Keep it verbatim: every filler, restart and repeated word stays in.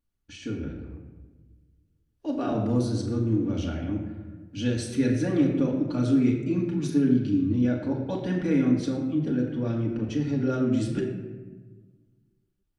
szczurego. Oba obozy zgodnie uważają, że stwierdzenie to ukazuje impuls religijny jako otępiającą intelektualnie pociechę dla ludzi zbyt